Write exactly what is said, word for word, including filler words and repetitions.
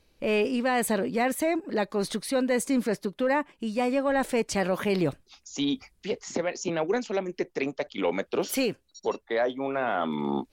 eh, iba a desarrollarse la construcción de esta infraestructura y ya llegó la fecha, Rogelio. Sí, fíjate, se, se inauguran solamente treinta kilómetros. Sí. Porque hay una,